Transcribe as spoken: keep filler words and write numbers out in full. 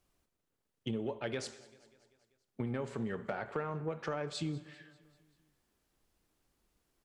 you know, I guess we know from your background what drives you.